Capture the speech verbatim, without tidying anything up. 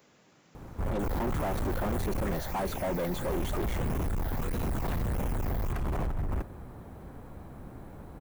In contrast, the current system has high score bands for each station.